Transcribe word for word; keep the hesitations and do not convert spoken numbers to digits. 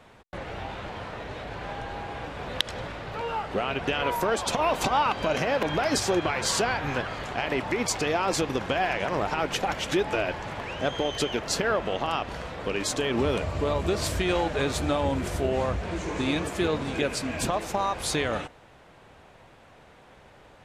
Grounded down to first. Tough hop, but handled nicely by Satin. And he beats De Aza to the bag. I don't know how Josh did that. That ball took a terrible hop, but he stayed with it. Well, this field is known for the infield. You get some tough hops here.